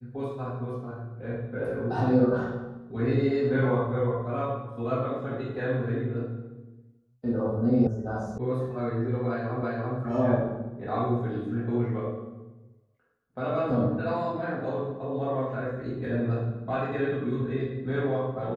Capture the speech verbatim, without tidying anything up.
الفُسطى، الفُسطى فاهم، ف و أيوه. وإيه بِرْوَق، بِرْوَق طلع صغيّر بقى بفرْق الكام الغريب ده. الأغنية بتاع الس فُسطى وينزلوا بقى يلعبوا بقى يلعبوا في الشارع، آه. يلعبوا في ال في الحوش بقى. فأنا بقى كنت طبعًا أول مرّة أول أول مرّة بقى مش عارف إيه الكلام ده، بعد كده لقيته بيقول إيه مِروَق فر